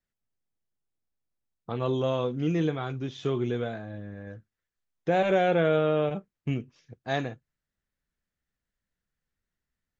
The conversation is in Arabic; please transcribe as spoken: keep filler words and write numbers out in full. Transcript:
سبحان الله، مين اللي ما عندوش شغل بقى؟ ترارا. انا.